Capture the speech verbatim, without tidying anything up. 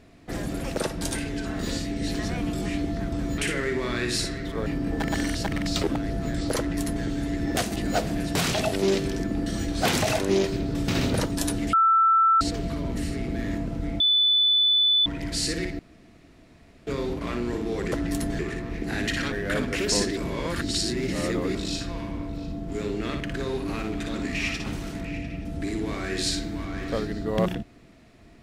Contrary-wise. So-called free man. Civic, so unrewarded, and com complicity will not go unpunished. Be wise. Probably gonna go off.